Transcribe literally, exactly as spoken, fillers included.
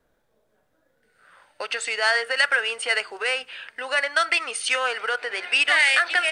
Ocho ciudades de la provincia de Hubei, lugar en donde inició el brote del virus, han